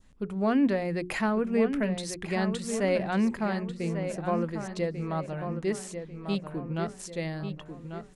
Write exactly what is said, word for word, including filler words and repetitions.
But one day the cowardly apprentice began to say unkind things of Oliver's dead mother, and this he could not stand.